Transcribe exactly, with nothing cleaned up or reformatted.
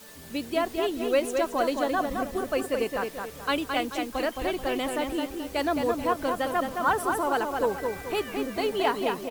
विद्यार्थी युएसच्या कॉलेजांना भरपूर पैसे देतात आणि त्यांची परतफेड करण्यासाठी त्यांना मोठ्या कर्जाचा भार सोसावा लागतो. हे दुर्दैवी आहे.